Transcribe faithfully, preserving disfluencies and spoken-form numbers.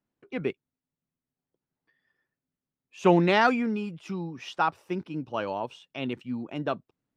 You be. So now you need to stop thinking playoffs. And if you end up